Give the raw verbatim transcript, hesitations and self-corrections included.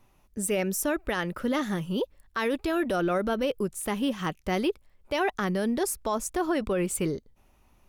জেমছৰ প্ৰাণখোলা হাঁহি আৰু তেওঁৰ দলৰ বাবে উৎসাহী হাততালিত তেওঁৰ আনন্দ স্পষ্ট হৈ পৰিছিল